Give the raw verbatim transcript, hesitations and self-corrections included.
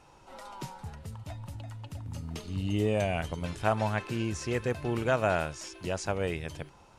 Yeah, comenzamos aquí siete pulgadas, ya sabéis, este